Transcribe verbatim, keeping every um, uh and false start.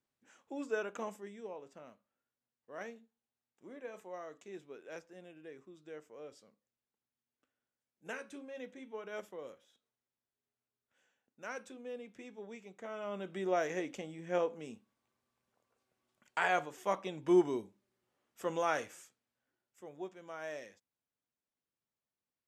Who's there to comfort you all the time? Right? We're there for our kids, but at the end of the day, who's there for us? Not too many people are there for us. Not too many people we can count on to be like, hey, can you help me? I have a fucking boo-boo from life, from whooping my ass.